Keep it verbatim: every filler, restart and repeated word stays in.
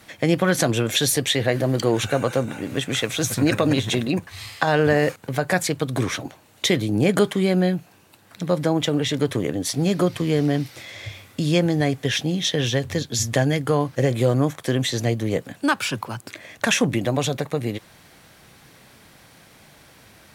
Ja nie polecam, żeby wszyscy przyjechali do mego łóżka, bo to byśmy się wszyscy nie pomieścili, ale wakacje pod gruszą. Czyli nie gotujemy, no bo w domu ciągle się gotuje, więc nie gotujemy i jemy najpyszniejsze rzeczy z danego regionu, w którym się znajdujemy. Na przykład? Kaszubi, no można tak powiedzieć.